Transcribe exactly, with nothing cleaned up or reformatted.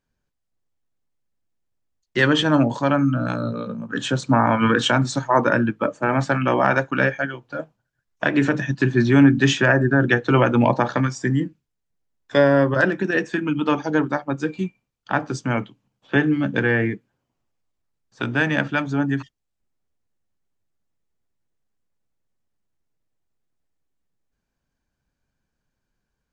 يا باشا انا مؤخرا آه، ما بقتش اسمع، ما بقتش عندي صحه اقعد اقلب بقى. فانا مثلا لو قاعد اكل اي حاجه وبتاع، اجي فاتح التلفزيون الدش العادي ده، رجعت له بعد ما قطع خمس سنين. فبقلب كده لقيت فيلم البيضة والحجر بتاع احمد زكي، قعدت سمعته. فيلم رايق. صدقني افلام زمان دي.